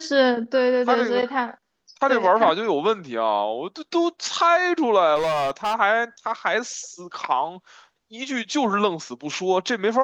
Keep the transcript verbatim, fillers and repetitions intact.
是，对对对，所以他他这玩法就有问题啊！我都都猜出来了，他还他还死扛，一句就是愣死不说，这没法